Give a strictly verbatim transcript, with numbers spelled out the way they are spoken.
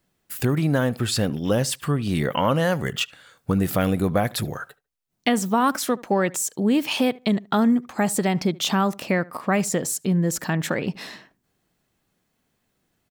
thirty-nine percent less per year on average when they finally go back to work. As Vox reports, we've hit an unprecedented childcare crisis in this country.